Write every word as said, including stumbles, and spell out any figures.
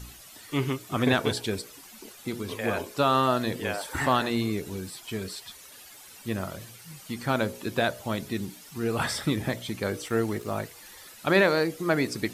Mm-hmm. I mean, that was just, it was yeah. well done. It yeah. was funny. It was just, you know, you kind of at that point didn't realize you'd actually go through with like, I mean, it, maybe it's a bit